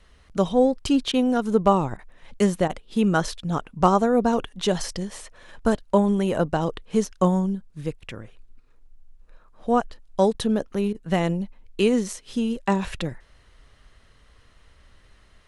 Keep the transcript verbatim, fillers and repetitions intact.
The whole teaching of the bar is that he must not bother about justice, but only about his own victory. What ultimately, then, is he after?